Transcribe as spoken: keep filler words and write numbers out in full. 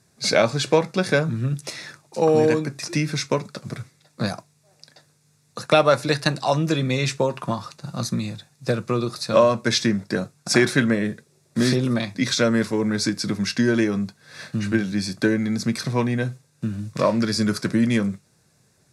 Das ist auch ein bisschen sportlich, ja. Mhm. Und ein repetitiver Sport, aber... Ja. Ich glaube, vielleicht haben andere mehr Sport gemacht als wir in dieser Produktion. Ah, bestimmt, ja. Sehr ja. viel mehr. Wir, viel mehr. Ich stelle mir vor, wir sitzen auf dem Stühle und mhm. spielen diese Töne in das Mikrofon rein. Mhm. Und andere sind auf der Bühne und